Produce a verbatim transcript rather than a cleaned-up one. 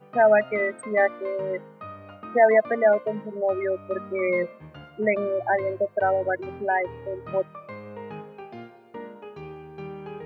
chava que decía que se había peleado con su novio porque le había encontrado varios likes en fotos.